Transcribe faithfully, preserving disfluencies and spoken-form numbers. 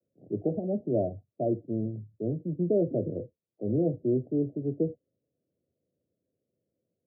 横浜市は最近、電気自動車でゴミを収集するテスト